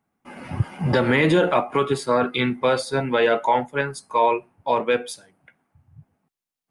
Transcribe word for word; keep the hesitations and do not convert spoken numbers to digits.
The major approaches are in person via conference call or website.